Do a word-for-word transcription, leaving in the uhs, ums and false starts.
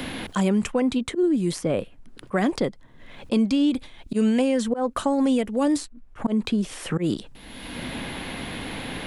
I am twenty-two, you say. Granted. Indeed, you may as well call me at once twenty-three.